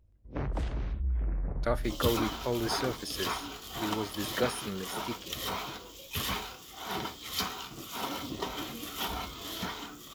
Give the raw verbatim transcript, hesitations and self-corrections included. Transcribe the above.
Toffee coated all the surfaces. It was disgustingly sticky.